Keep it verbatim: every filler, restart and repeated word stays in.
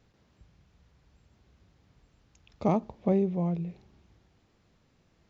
как воевали